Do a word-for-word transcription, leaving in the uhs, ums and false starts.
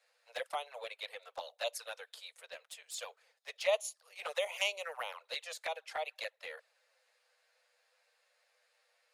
They're finding a way to get him the ball. That's another key for them, too. So the Jets, you know, they're hanging around. They just got to try to get there.